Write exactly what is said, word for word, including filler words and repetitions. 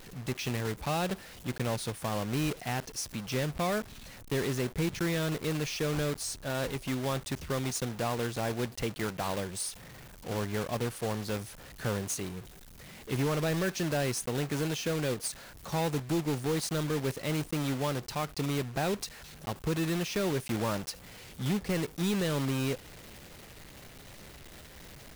Dictionary Pod. You can also follow me at SpeedJampar. There is a Patreon in the show notes. Uh, if you want to throw me some dollars, I would take your dollars or your other forms of currency. If you want to buy merchandise, the link is in the show notes. Call the Google Voice number with anything you want to talk to me about. I'll put it in a show if you want. You can email me